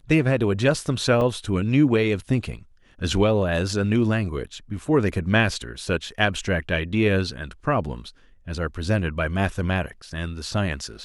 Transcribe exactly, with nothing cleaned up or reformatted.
They have had to adjust themselves to a new way of thinking, as well as a new language, before they could master such abstract ideas and problems as are presented by mathematics and the sciences.